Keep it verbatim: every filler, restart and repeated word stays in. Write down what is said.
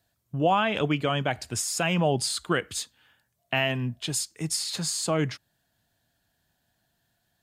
Why are we going back to the same old script? And just, it's just so...